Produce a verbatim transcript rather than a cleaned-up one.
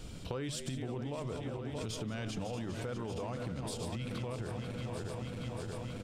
place, people would love it. Just imagine all your federal documents decluttered.